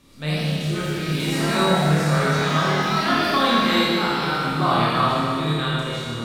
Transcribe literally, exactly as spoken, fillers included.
making two or three years ago on this very channel. You can find it if you like. I'll include an annotation